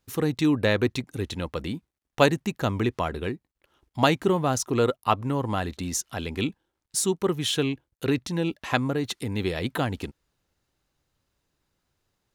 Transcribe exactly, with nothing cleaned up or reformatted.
പ്രൊളിഫെറേറ്റീവ് diabetic retinopathy, പരുത്തിക്കമ്പിളിപ്പാടുകൾ, microvascular abnormalities അല്ലെങ്കിൽ സൂപ്പർഫിഷൽ retinal haemorrhage എന്നിവയായി കാണിക്കുന്നു.